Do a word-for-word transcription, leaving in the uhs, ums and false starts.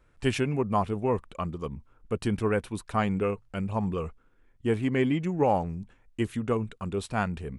Titian would not have worked under them, but Tintoret was kinder and humbler. Yet he may lead you wrong if you don't understand him.